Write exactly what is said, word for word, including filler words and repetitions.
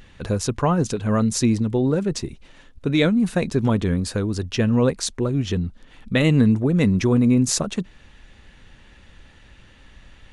at her, surprised at her unseasonable levity, but the only effect of my doing so was a general explosion, men and women joining in such a